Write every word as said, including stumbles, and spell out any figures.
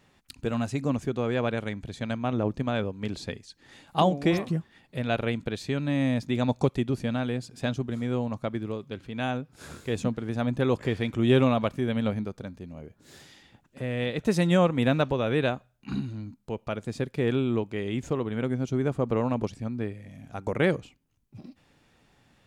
pero aún así conoció todavía varias reimpresiones más, la última de dos mil seis. Aunque Hostia. en las reimpresiones, digamos, constitucionales se han suprimido unos capítulos del final, que son precisamente los que se incluyeron a partir de mil novecientos treinta y nueve. Eh, este señor, Miranda Podadera, pues parece ser que él lo que hizo, lo primero que hizo en su vida fue aprobar una oposición de, a Correos.